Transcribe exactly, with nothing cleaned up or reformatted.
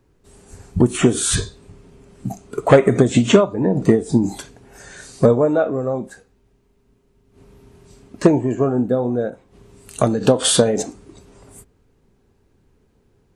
which was quite a busy job, isn't it? And well, when that ran out, things was running down there on the dock side.